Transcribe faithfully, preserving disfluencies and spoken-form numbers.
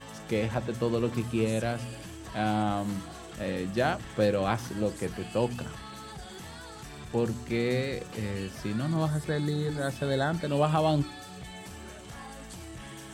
quéjate todo lo que quieras, um, eh, ya, pero haz lo que te toca. Porque eh, si no, no vas a salir hacia adelante, no vas a avanzar.